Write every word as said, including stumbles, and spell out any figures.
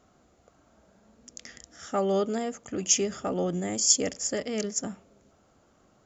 холодное включи холодное сердце эльза